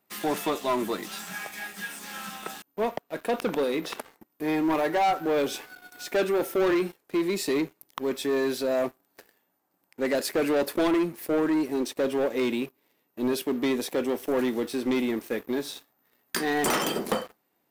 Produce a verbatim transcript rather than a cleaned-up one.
four foot long blades. Well, I cut the blades, and what I got was Schedule forty P V C, which is, uh, they got Schedule twenty, forty, and Schedule eighty, and this would be the Schedule forty, which is medium thickness. And